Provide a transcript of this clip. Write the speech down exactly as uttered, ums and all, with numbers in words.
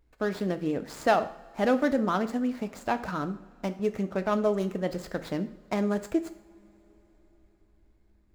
version of you. So head over to mommy tummy fix dot com and you can click on the link in the description and let's get